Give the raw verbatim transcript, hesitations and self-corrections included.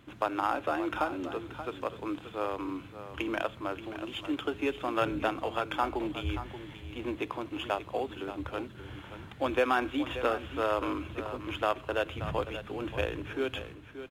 banal sein kann. Das ist das, was uns ähm, primär erstmal so nicht interessiert, sondern dann auch Erkrankungen, die diesen Sekundenschlaf auslösen können. Und wenn man sieht, dass ähm, Sekundenschlaf relativ häufig zu Unfällen führt,